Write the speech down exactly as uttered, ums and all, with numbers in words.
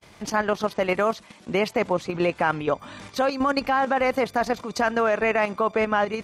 piensan los hosteleros de este posible cambio. Soy Mónica Álvarez, estás escuchando Herrera en COPE Madrid.